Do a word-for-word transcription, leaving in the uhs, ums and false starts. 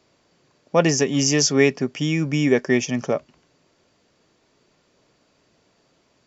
What IS The easiest Way to P U B Recreation Club